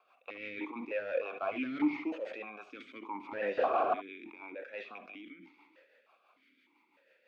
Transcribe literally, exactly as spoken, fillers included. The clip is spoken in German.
äh, kommt der äh, Beilagenspruch, auf den das ist ja vollkommen fein, äh, da, da kann ich mit leben.